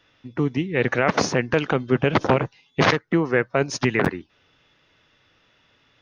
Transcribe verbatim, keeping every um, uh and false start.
into the aircraft's central computer for effective weapons delivery.